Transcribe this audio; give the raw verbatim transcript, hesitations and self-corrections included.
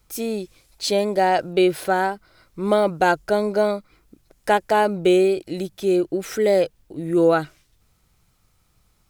ti, tienga, befa, maba, kangan, kaka, mbe, like, ufle, yoa.